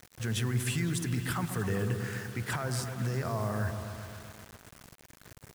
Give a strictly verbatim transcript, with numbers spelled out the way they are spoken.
She refused to be comforted because they are